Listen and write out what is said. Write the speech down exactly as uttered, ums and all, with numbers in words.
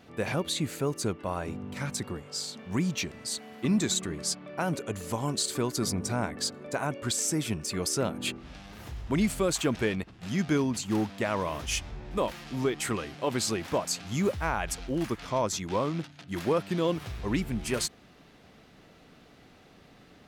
that helps you filter by categories, regions, industries, and advanced filters and tags to add precision to your search. When you first jump in, you build your garage. Not literally, obviously, but you add all the cars you own, you're working on, or even just